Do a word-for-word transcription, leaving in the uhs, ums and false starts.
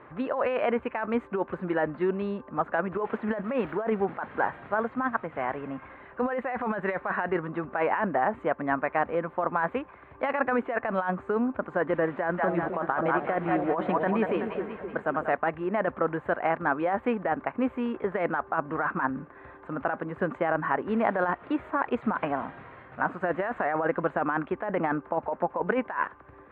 V O A edisi Kamis dua puluh sembilan Juni, maksud kami dua puluh sembilan Mei dua ribu empat belas. Selalu semangat nih saya hari ini. Kembali saya Eva Mazrieva hadir menjumpai Anda, siap menyampaikan informasi yang akan kami siarkan langsung tentu saja dari jantung ibu kota Amerika di Washington D C. Bersama saya pagi ini ada produser Erna Wiasih dan teknisi Zainab Abdurrahman. Sementara penyusun siaran hari ini adalah Isa Ismail. Langsung saja saya awali kebersamaan kita dengan pokok-pokok berita.